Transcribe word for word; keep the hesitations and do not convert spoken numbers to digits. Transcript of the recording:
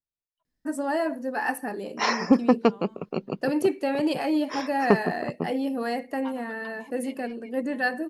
حاجة صغير بتبقى اسهل يعني من الكبير. اه. طب انتي بتعملي اي حاجة، اي هوايات تانية انا بحب فيزيكال جدا غير جدا الرياضة؟